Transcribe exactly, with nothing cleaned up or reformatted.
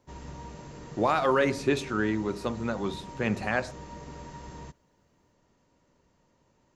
Why erase history with something that was fantastic?